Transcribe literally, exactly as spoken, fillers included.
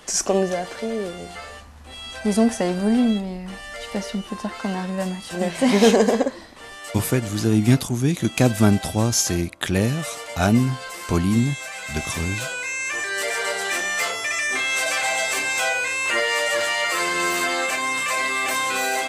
Tout ce qu'on nous a appris. Et... Disons que ça évolue, mais je sais pas si on peut dire qu'on arrive à maturité. Au fait, vous avez bien trouvé que Cap vingt-trois, c'est Claire, Anne, Pauline de Creuse.